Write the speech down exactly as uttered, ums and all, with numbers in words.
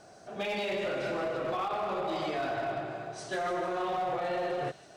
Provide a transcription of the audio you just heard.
main entrance. We're at the bottom of the uh, stairwell, right at